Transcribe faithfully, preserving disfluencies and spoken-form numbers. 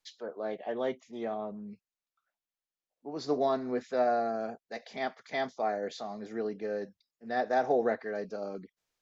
but like I liked the um what was the one with uh that camp campfire song is really good. And that that whole record I dug.